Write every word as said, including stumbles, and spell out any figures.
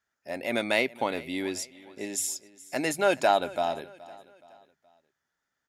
an M M A point of view is, is, and there's no doubt about it,